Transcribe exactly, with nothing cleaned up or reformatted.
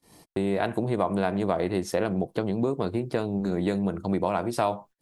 Thì anh cũng hy vọng làm như vậy thì sẽ là một trong những bước mà khiến cho người dân mình không bị bỏ lại phía sau.